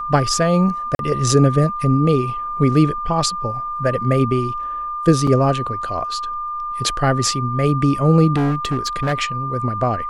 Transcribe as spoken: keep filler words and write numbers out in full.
By saying that it is an event in me, we leave it possible that it may be physiologically caused. Its privacy may be only due to its connection with my body.